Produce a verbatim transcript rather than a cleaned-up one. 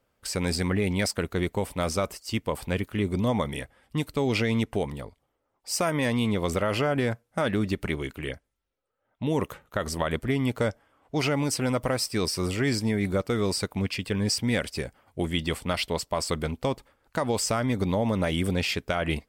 На Земле несколько веков назад типов нарекли гномами, никто уже и не помнил. Сами они не возражали, а люди привыкли. Мурк, как звали пленника, уже мысленно простился с жизнью и готовился к мучительной смерти, увидев, на что способен тот, кого сами гномы наивно считали